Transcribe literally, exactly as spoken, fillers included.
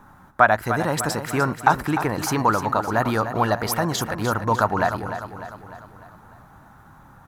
Para acceder a esta sección, haz clic en el símbolo vocabulario o en la pestaña superior vocabulario.